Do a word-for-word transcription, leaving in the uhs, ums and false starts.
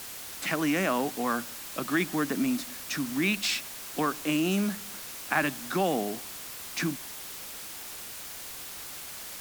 Teleo, or a Greek word that means to reach or aim at a goal, to